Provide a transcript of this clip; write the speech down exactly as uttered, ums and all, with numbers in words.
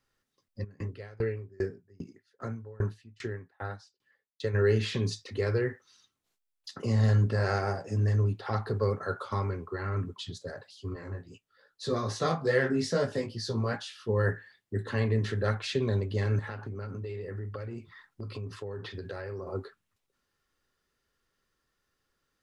and, and gathering the, the unborn future and past generations together. And uh, and then we talk about our common ground, which is that humanity. So I'll stop there, Lisa. Thank you so much for your kind introduction. And again, happy Mountain Day to everybody. Looking forward to the dialogue.